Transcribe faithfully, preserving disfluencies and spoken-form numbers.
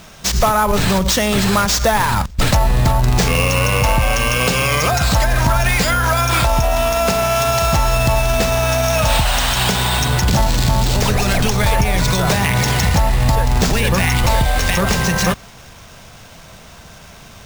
Thought I was gonna change my style. Let's get ready to rumble. What we're gonna do right here is go back, way back, back into time.